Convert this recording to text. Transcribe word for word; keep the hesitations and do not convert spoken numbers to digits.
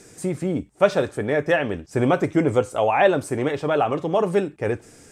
سي في فشلت في ان هي تعمل سينماتيك يونيفرس او عالم سينمائي شبه اللي عملته مارفل كانت